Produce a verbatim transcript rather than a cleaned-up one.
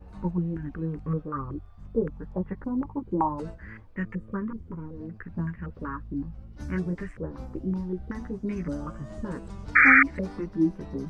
On madly and glad, it was such a comical smile that the slender Solomon could not help laughing, and with a laugh that nearly sent his neighbor off his foot, Harry fixed his musically.